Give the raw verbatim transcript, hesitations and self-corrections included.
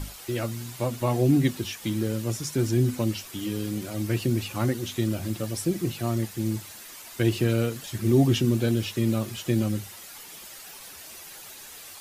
Ja, wa warum gibt es Spiele? Was ist der Sinn von Spielen? Ähm, welche Mechaniken stehen dahinter? Was sind Mechaniken? Welche psychologischen Modelle stehen da, stehen damit